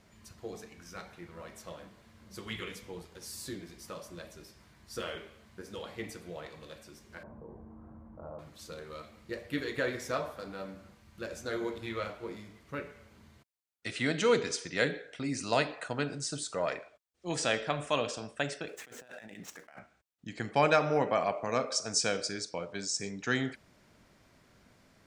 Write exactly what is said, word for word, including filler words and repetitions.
to pause at exactly the right time. So we got it to pause as soon as it starts the letters. So there's not a hint of white on the letters at all. Um, so uh, yeah, give it a go yourself and um, let us know what you, uh, what you print. If you enjoyed this video, please like, comment and subscribe. Also, come follow us on Facebook, Twitter and Instagram. You can find out more about our products and services by visiting Dream